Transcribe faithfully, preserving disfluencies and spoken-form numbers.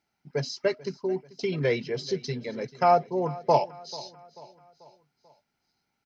Bespectacled teenager sitting in a cardboard box.